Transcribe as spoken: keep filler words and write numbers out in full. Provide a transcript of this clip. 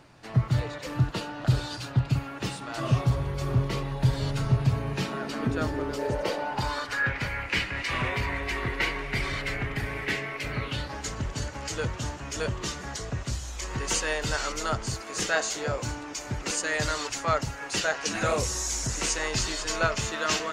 Look, look. They're saying that I'm nuts, pistachio. I'm saying I'm a fuck, I'm stacking dope. She's saying she's in love, she don't want